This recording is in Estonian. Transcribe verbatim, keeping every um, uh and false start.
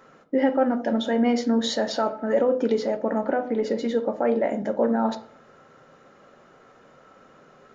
Ühe kannatanu sai mees nõusse saatma erootilise ja pornograafilise sisuga faile enda kolme aast-